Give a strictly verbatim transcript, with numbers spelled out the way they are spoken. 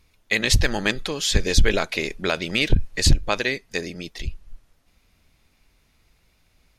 En este momento se desvela que Vladimir es el padre de Dmitri.